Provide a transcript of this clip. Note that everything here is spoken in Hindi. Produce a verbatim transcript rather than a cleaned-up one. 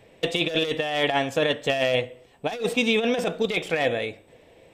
अच्छी कर लेता है, डांसर अच्छा है भाई, उसके जीवन में सब कुछ एक्स्ट्रा है भाई।